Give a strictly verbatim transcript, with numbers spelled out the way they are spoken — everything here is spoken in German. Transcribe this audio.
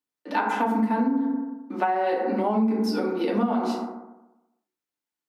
abschaffen kann, weil Normen gibt es irgendwie immer und ich